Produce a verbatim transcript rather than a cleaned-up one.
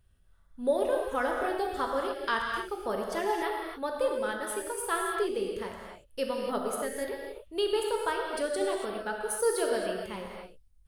ମୋର ଫଳପ୍ରଦ ଭାବରେ ଆର୍ଥିକ ପରିଚାଳନା ମୋତେ ମାନସିକ ଶାନ୍ତି ଦେଇଥାଏ ଏବଂ ଭବିଷ୍ୟତରେ ନିବେଶ ପାଇଁ ଯୋଜନା କରିବାକୁ ସୁଯୋଗ ଦେଇଥାଏ।